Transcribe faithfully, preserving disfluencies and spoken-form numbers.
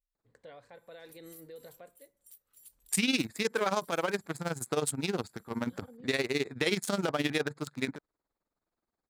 trabajar para alguien de otra parte? Sí, sí he trabajado para varias personas de Estados Unidos, te comento. Ah, De ahí, eh, de ahí son la mayoría de estos clientes.